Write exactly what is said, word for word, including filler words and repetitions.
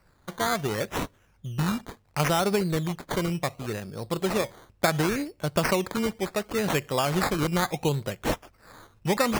taká věc být a zároveň nebýt cenným papírem, jo? Protože tady ta soudkyně v podstatě řekla, že se jedná o kontext. V okamžiku,